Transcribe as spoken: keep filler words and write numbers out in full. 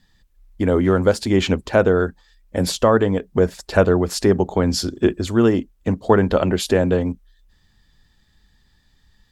you know, your investigation of Tether and starting it with Tether with stablecoins is really important to understanding